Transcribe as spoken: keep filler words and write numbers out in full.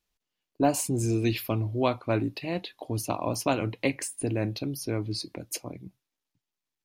Lassen Sie sich von hoher Qualität, großer Auswahl und exzellentem Service überzeugen.